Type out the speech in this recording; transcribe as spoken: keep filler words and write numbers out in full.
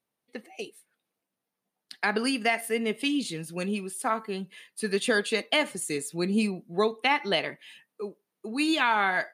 the faith. I believe that's in Ephesians when he was talking to the church at Ephesus, when he wrote that letter. We are